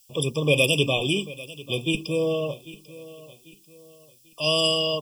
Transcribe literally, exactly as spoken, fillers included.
Perbedaannya di Bali lebih ke uh,